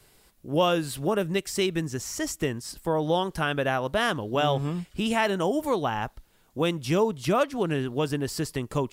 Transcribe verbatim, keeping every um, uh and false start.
was one of Nick Saban's assistants for a long time at Alabama. Well, mm-hmm. he had an overlap when Joe Judge was an assistant coach